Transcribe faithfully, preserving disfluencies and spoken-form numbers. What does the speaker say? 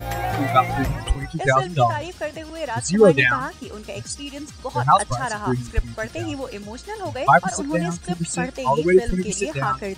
तारीफ करते हुए राजकुमार ने कहा कि उनका एक्सपीरियंस बहुत अच्छा रहा। स्क्रिप्ट पढ़ते ही वो इमोशनल हो गए और उन्होंने स्क्रिप्ट पढ़ते ही फिल्म के लिए हाँ कर